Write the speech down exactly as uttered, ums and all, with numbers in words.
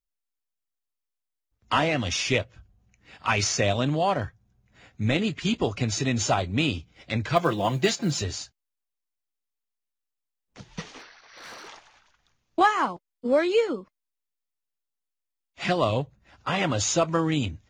I am a ship. I sail in water. Many people can sit inside me and cover long distances. Wow, who are you? Hello, I am a submarine.